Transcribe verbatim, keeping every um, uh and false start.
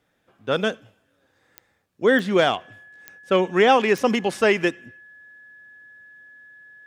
doesn't it? Wears you out. So reality is some people say that